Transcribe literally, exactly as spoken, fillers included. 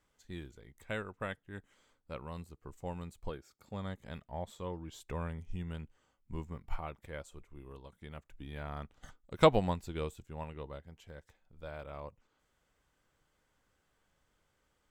He is a chiropractor that runs the Performance Place Clinic and also Restoring Human Movement podcast, which we were lucky enough to be on a couple months ago. So if you want to go back and check that out.